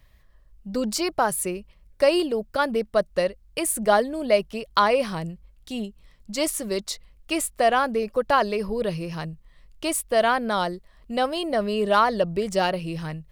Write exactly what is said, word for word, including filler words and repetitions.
ਦੂਜੇ ਪਾਸੇ ਕਈ ਲੋਕਾਂ ਦੇ ਪੱਤਰ ਇਸ ਗੱਲ ਨੂੰ ਲੈ ਕੇ ਆਏ ਹਨ ਕਿ ਜਿਸ ਵਿੱਚ ਕਿਸ ਤਰ੍ਹਾਂ ਦੇ ਘੁਟਾਲੇ ਹੋ ਰਹੇ ਹਨ, ਕਿਸ ਤਰ੍ਹਾਂ ਨਾਲ ਨਵੇਂ ਨਵੇਂ ਰਾਹ ਲੱਭੇ ਜਾ ਰਹੇ ਹਨ।